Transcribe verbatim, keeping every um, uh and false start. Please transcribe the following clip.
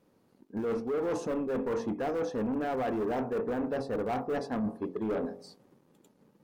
Los huevos son depositados en una variedad de plantas herbáceas anfitrionas.